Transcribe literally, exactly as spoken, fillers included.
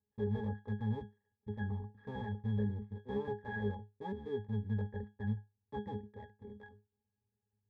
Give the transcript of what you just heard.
foglalkozzanak, hiszen a saját nevelési órája ott végzik Budapesten, a Tövi kertjében.